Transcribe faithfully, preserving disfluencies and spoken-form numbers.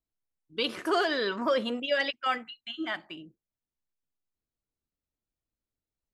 बिल्कुल, वो हिंदी वाली कॉन्टी नहीं आती।